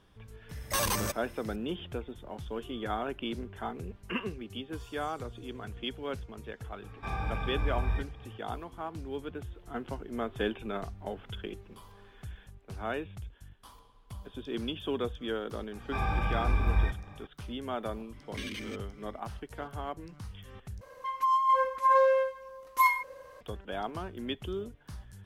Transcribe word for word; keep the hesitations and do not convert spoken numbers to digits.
Das heißt aber nicht, dass es auch solche Jahre geben kann, wie dieses Jahr, dass eben ein Februar jetzt mal sehr kalt ist. Das werden wir auch in fünfzig Jahren noch haben, nur wird es einfach immer seltener auftreten. Das heißt, es ist eben nicht so, dass wir dann in fünfzig Jahren das, das Klima dann von äh, Nordafrika haben. Dort wärmer im Mittel.